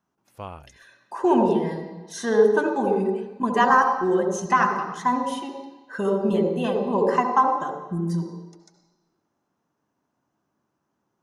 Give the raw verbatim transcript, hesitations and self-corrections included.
库米人是分布于孟加拉国吉大港山区和缅甸若开邦的民族。